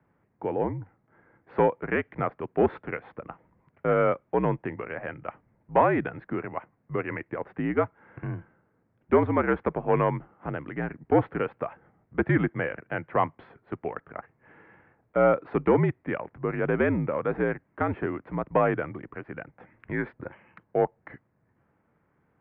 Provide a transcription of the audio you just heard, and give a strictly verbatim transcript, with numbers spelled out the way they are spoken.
kolong så räknas då poströsterna. Uh, och någonting börjar hända. Bidens kurva börjar mitt i allt stiga. Mm. De som har röstat på honom har nämligen poströstat betydligt mer än Trumps supportrar. Uh, så då mitt i allt började vända och det ser kanske ut som att Biden blir president. Just det. Och